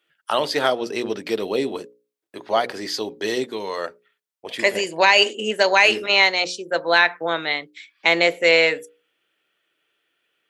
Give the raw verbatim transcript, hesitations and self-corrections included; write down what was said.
I don't see how I was able to get away with. Why? Because he's so big, or what you? Because he's white. He's a white man, and she's a black woman, and this is